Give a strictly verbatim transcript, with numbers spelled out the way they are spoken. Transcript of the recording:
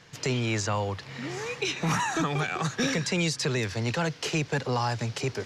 fifteen years old. Really? Well, it continues to live, and you've got to keep it alive and keep it